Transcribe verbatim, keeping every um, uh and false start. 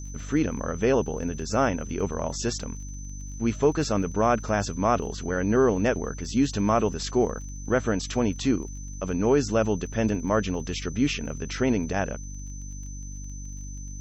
of freedom are available in the design of the overall system. We focus on the broad class of models where a neural network is used to model the score, reference twenty-two, of a noise-level dependent marginal distribution of the training data.